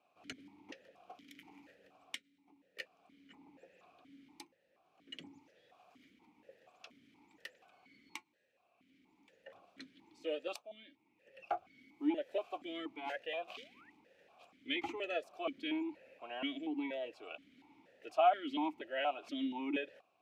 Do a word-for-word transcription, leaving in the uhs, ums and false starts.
So at this point, we're going to clip the bar back in. Make sure that's clipped in when you're not holding on to it. The tire is off the ground, it's unloaded.